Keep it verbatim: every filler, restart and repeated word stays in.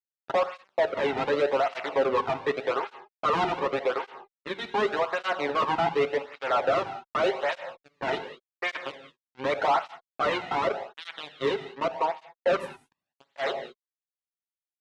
ಈ ವಲಯಗಳ ಅಡಿ ಬರುವ ಕಂಪನಿಗಳು, ಫಲಾನುಭವಿಗಳು ವಿವಿಧ ಯೋಜನಾ ನಿರ್ವಹಣಾ ಏಜೆನ್ಸಿಗಳಾದ ಐಎಸ್, ಮೆಕಾನ್, ಐಆರ್ ಮತ್ತು ಎಫ್ಐ